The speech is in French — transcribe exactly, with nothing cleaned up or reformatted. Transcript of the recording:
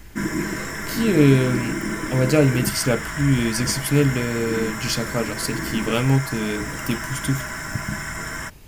Qui, euh, on va dire, est maîtrise la plus exceptionnelle euh, du chakra, genre celle qui vraiment te t'époustoufle.